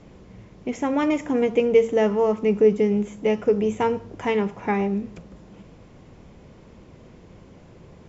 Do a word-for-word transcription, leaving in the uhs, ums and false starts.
if someone is committing this level of negligence there could be some kind of crime